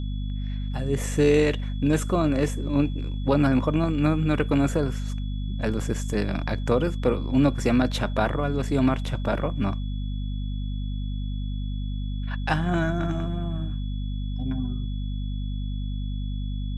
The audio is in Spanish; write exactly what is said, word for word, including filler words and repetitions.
Ha de ser, no es con, es un, bueno, a lo mejor no, no, no reconoce a los, a los este, actores, pero uno que se llama Chaparro, algo así, Omar Chaparro, no. Ah, ah,